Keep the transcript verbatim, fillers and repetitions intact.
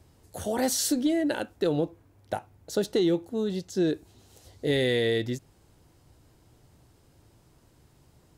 これすげえなって思った。そして翌日、えー